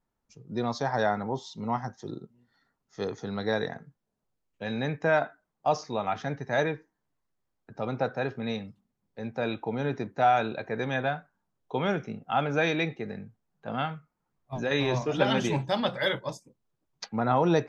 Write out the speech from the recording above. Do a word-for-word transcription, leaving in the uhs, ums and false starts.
دي نصيحة يعني، بص من واحد في في المجال يعني، لان انت اصلا عشان تتعرف، طب انت هتتعرف منين؟ انت الكوميونتي بتاع الاكاديمية ده كوميونتي عامل زي لينكدين، تمام؟ زي السوشيال ميديا. لا مش مهتم اتعرف اصلا. ما انا هقول لك